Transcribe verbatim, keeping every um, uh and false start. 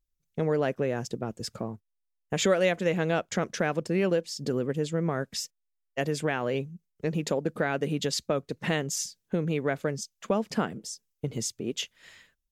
and were likely asked about this call. Now, shortly after they hung up, Trump traveled to the Ellipse, delivered his remarks at his rally, and he told the crowd that he just spoke to Pence, whom he referenced twelve times in his speech.